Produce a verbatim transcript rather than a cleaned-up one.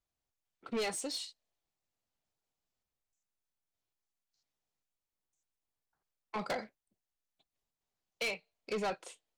Conheces? Ok. É, exato.